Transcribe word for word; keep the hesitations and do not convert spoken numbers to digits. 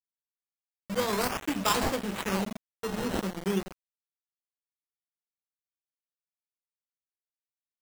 The rusty bicycle chain produced from lead